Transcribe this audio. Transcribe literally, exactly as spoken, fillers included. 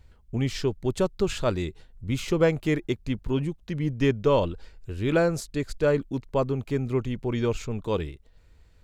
উনিশশো পঁচাত্তর সালে বিশ্বব্যাঙ্কের একটি প্রযুক্তিবিদদের দল রিলায়েন্স টেক্সটাইল উৎপাদন কেন্দ্রটি পরিদর্শন করে।